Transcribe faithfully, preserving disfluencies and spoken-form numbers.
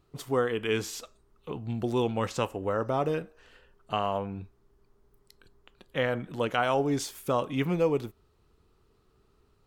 where it is a little more self-aware about it. Um, and like I always felt, even though it